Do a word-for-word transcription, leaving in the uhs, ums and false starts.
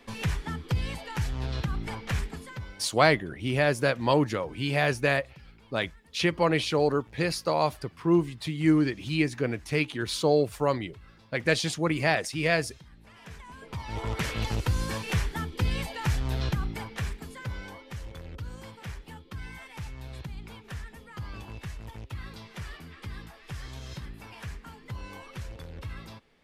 swagger. He has that mojo. He has that like chip on his shoulder, pissed off to prove to you that he is going to take your soul from you. Like, that's just what he has. He has.